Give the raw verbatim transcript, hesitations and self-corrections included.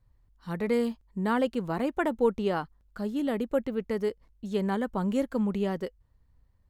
அடடே, நாளைக்கு வரைபட போட்டியா? கையில் அடிபட்டு விட்டது, என்னால பங்கேற்க முடியாது.